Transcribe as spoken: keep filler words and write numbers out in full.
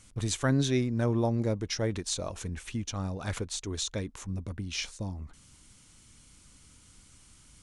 But his frenzy no longer betrayed itself in futile efforts to escape from the babiche thong.